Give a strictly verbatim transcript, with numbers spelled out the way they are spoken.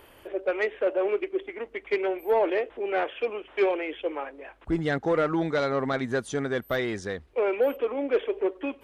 è stata messa da uno di questi gruppi che non vuole una soluzione in Somalia. Quindi ancora lunga la normalizzazione del paese? Eh, molto lunga e soprattutto